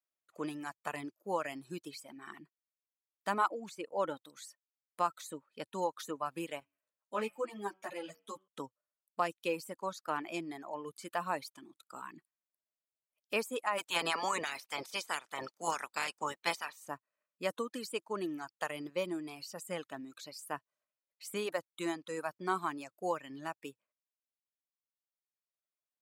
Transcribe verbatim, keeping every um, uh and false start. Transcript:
kuningattaren kuoren hytisemään. Tämä uusi odotus, paksu ja tuoksuva vire, oli kuningattarelle tuttu, vaikkei se koskaan ennen ollut sitä haistanutkaan. Esiäitien ja muinaisten sisarten kuoro kaikui pesässä ja tutisi kuningattaren venyneessä selkämyksessä. Siivet työntyivät nahan ja kuoren läpi.